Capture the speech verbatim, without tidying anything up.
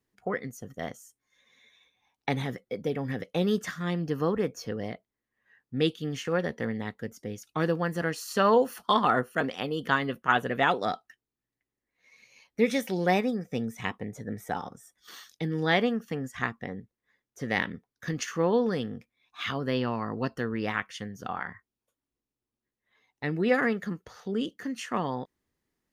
importance of this and have they don't have any time devoted to it, making sure that they're in that good space, are the ones that are so far from any kind of positive outlook. They're just letting things happen to themselves and letting things happen to them, controlling how they are, what their reactions are. And we are in complete control